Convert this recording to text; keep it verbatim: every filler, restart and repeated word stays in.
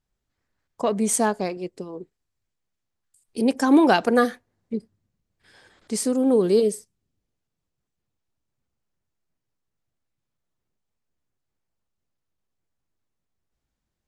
Kok bisa kayak gitu? Ini kamu nggak pernah di- disuruh nulis?